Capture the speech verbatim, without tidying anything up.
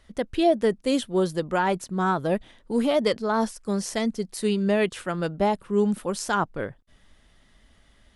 It appeared that this was the bride's mother, who had at last consented to emerge from a back room for supper.